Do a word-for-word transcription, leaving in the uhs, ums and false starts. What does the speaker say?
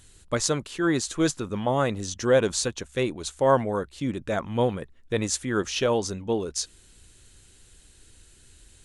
By some curious twist of the mind, his dread of such a fate was far more acute at that moment than his fear of shells and bullets.